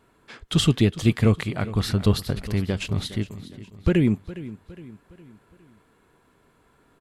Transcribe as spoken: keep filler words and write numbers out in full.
Tu sú tie tri kroky, ako sa dostať k tej vďačnosti. Prvým